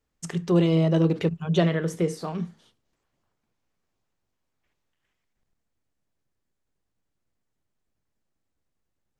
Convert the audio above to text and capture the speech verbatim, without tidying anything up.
scrittore, dato che più o meno il genere è lo stesso.